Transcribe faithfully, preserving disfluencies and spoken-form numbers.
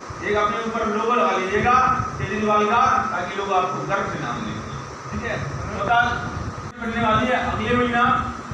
एक अपने ऊपर लोगो लगा लीजिएगा केजरीवाल का, ताकि लोग आपको गर्व से नाम लें। ठीक है, बनने वाली है अगले महीना